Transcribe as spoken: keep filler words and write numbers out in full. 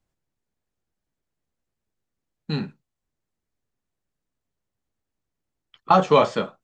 음. 아, 좋았어.